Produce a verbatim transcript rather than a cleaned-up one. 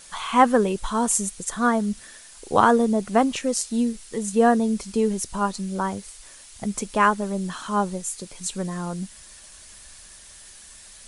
heavily passes the time, while an adventurous youth is yearning to do his part in life and to gather in the harvest of his renown.